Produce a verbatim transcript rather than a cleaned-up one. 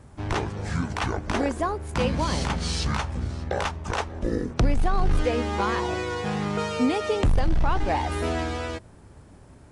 Results day one. Results day five. Making some progress.